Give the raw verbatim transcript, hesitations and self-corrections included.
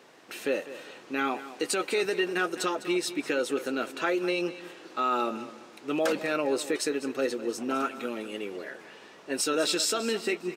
fit. Now, it's okay that it didn't have the top piece because with enough tightening, um, the MOLLE panel was fixated in place. It was not going anywhere. And so that's just something to take